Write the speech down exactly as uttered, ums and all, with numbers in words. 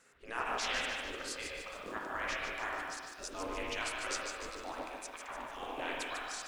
He now proceeds to the seat for the preparation of breakfast, as though he had just risen from his blankets after a long night's rest.